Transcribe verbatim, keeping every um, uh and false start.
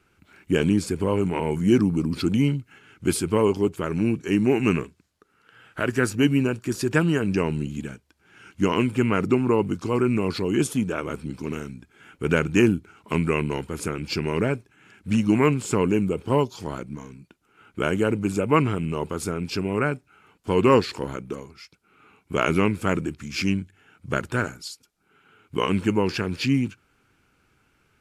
یعنی سپاه معاویه روبرو شدیم، به سپاه خود فرمود ای مؤمنان، هر کس ببیند که ستمی انجام میگیرد یا آن که مردم را به کار ناشایستی دعوت میکنند و در دل آن را ناپسند شمارد، بیگمان سالم و پاک خواهد ماند و اگر به زبان هم ناپسند شمارد پاداش خواهد داشت و از آن فرد پیشین برتر است. و آن که با شمشیر